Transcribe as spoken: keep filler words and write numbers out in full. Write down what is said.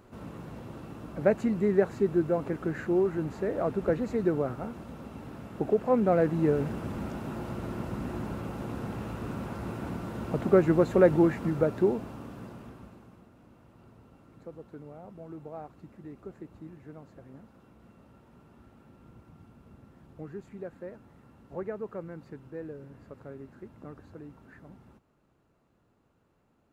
Va-t-il déverser dedans quelque chose? Je ne sais. En tout cas, j'essaie de voir. Il hein. faut comprendre dans la vie. Euh... En tout cas, je vois sur la gauche du bateau une sorte d'entonnoir. Bon, le bras articulé, que fait-il? Je n'en sais rien. Bon, je suis l'affaire. Regardons quand même cette belle centrale électrique dans le soleil couchant.